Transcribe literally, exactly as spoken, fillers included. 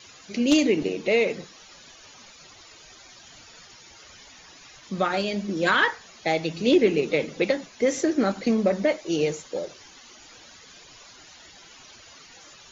related. Y and P are directly related. Beta, this is nothing but the A S curve.